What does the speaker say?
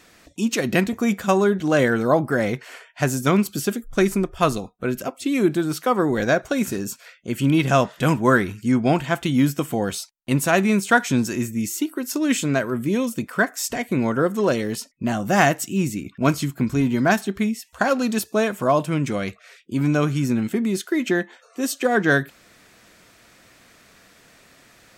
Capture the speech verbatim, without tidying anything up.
Each identically colored layer, they're all gray, has its own specific place in the puzzle, but it's up to you to discover where that place is. If you need help, don't worry, you won't have to use the Force. Inside the instructions is the secret solution that reveals the correct stacking order of the layers. Now that's easy. Once you've completed your masterpiece, proudly display it for all to enjoy. Even though he's an amphibious creature, this Jar Jar